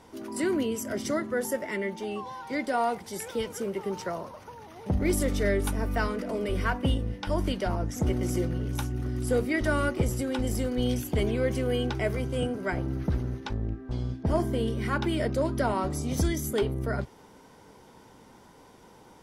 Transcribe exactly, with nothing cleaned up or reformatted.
Zoomies are short bursts of energy your dog just can't seem to control. Researchers have found only happy, healthy dogs get the zoomies. So if your dog is doing the zoomies, then you are doing everything right. Healthy, happy adult dogs usually sleep for up